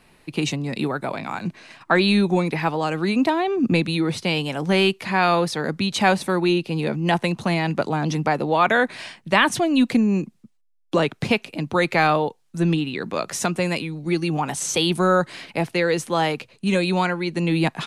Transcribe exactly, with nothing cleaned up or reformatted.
vacation you, you are going on. Are you going to have a lot of reading time? Maybe you were staying in a lake house or a beach house for a week and you have nothing planned but lounging by the water. That's when you can like pick and break out the meatier books, something that you really want to savor. If there is like, you know, you want to read the new